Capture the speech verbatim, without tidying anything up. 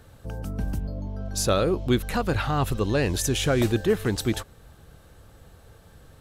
So, we've covered half of the lens to show you the difference between